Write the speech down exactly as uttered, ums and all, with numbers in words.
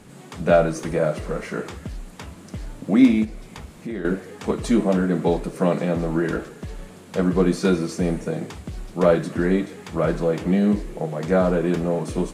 that is the gas pressure. We here put two hundred in both the front and the rear. Everybody says the same thing. Rides great, rides like new. Oh my God, I didn't know it was supposed to